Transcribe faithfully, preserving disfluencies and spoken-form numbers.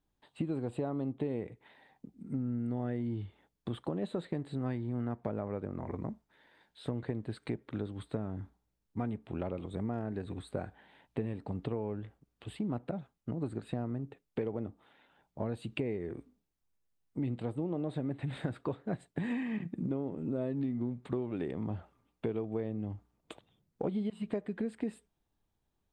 Sí, desgraciadamente mm, no hay, pues con esas gentes no hay una palabra de honor, ¿no? Son gentes que pues, les gusta manipular a los demás, les gusta tener el control, pues sí, matar, ¿no? Desgraciadamente. Pero bueno, ahora sí que mientras uno no se mete en esas cosas, no, no hay ningún problema. Pero bueno. Oye, Jessica, ¿qué crees que es?